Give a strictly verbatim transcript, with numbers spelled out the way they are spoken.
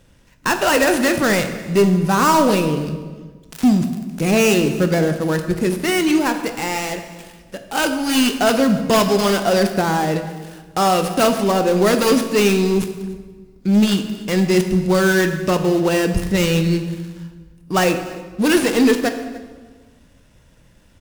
I feel like that's different than vowing to stay for better or for worse, because then you have to add the ugly other bubble on the other side of self-love and where those things meet in this word bubble web thing. Like, what is the intersection?